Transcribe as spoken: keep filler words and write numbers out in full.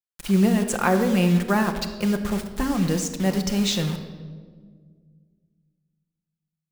A few minutes I remained wrapped in the profoundest meditation.